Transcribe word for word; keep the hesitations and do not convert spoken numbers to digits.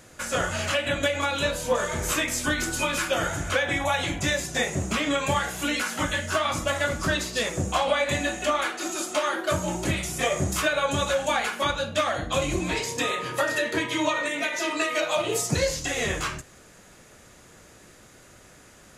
Had to make my lips work. Six Freaks Twister. Baby, why you distant? Neiman Mark fleets with the cross like I'm Christian. All white in the dark, just a spark, couple pics in. Said I'm mother white, father dark. Oh, you mixed in. First they pick you up, then got your nigga. Oh, you snitched in.